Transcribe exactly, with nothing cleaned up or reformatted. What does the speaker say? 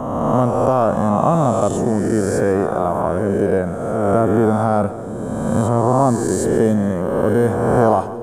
man tar en annan person i sig eller det blir den här romantisk spänning och det hela